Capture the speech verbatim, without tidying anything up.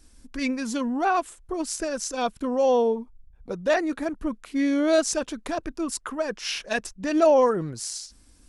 Shopping is a rough process after all, but then you can procure such a capital scratch at Delorme's.